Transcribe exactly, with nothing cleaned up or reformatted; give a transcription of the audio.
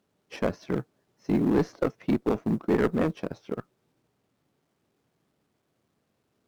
Chester, see List of people from Greater Manchester.